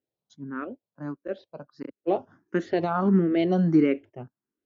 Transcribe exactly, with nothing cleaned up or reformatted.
Reuters, per exemple, passarà el moment en directe.